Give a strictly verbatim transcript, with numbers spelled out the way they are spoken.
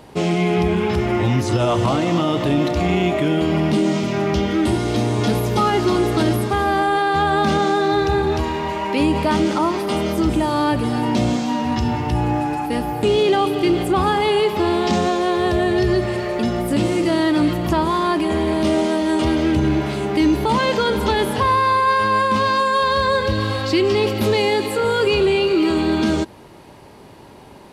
Unserer Heimat entgegen. Das Volk unseres Herrn begann oft zu klagen, verfiel oft in Zweifel, in Zögern und Tagen. Dem Volk unseres Herrn schien nichts mehr zu gelingen.